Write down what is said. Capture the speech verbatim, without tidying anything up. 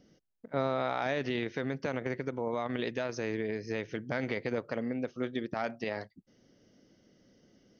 آه عادي، فاهم انت، انا كده كده ببقى بعمل ايداع زي زي في البنك كده، والكلام من ده، الفلوس دي بتعدي يعني.